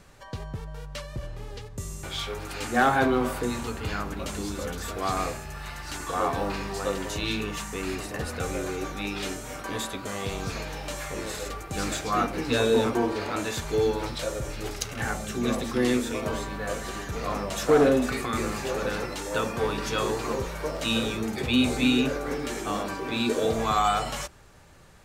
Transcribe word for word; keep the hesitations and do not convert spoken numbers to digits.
Y'all have me on Facebook and y'all really do is Suave. Y O U N G space S W A V. Instagram Young Suave together underscore. I have two Instagrams, so you can see that. Um, Twitter, you can find me on Twitter. Dubboy Joe. D U B B. Um, B O Y.